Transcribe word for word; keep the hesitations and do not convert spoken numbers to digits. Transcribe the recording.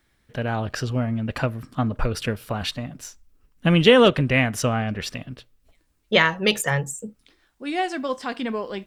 that Alex is wearing in the cover on the poster of Flashdance. I mean, J-Lo can dance, so I understand. Yeah, makes sense. Well, you guys are both talking about like